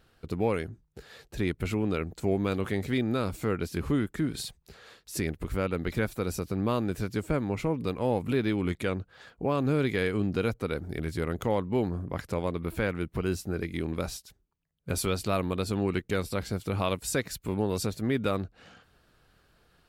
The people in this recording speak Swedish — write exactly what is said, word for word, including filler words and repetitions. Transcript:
Göteborg. Tre personer, två män och en kvinna, fördes till sjukhus. Sent på kvällen bekräftades att en man i trettiofem-årsåldern avled i olyckan och anhöriga är underrättade, enligt Göran Karlbom, vakthavande befäl vid polisen i Region Väst. S O S larmades om olyckan strax efter halv sex på måndags eftermiddagen.